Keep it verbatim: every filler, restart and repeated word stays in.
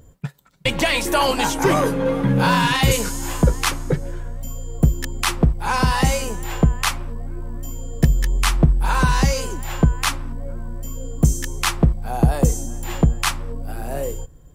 Gangsta on the street. Aye. Aye. Aye. Aye. Aye.